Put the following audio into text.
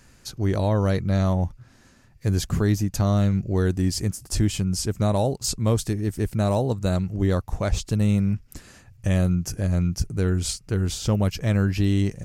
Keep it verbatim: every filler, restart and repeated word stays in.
We are right now in this crazy time where these institutions, if not all, most, if if not all of them, we are questioning, and and there's there's so much energy